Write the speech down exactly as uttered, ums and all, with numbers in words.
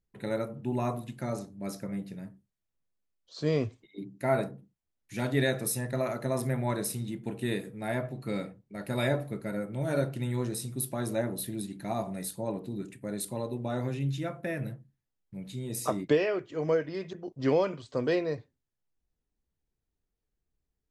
porque ela era do lado de casa, basicamente, né? Sim. E, cara, já direto, assim, aquela, aquelas memórias, assim, de porque na época, naquela época, cara, não era que nem hoje, assim, que os pais levam os filhos de carro na escola, tudo. Tipo, era a escola do bairro, a gente ia a pé, né? Não tinha A esse. pé, a maioria de, bu- de ônibus também, né?